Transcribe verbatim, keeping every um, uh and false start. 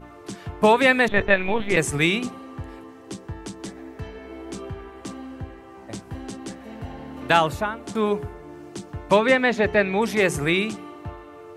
Povieme, že ten muž je zlý. Dal šancu. Povieme, že ten muž je zlý.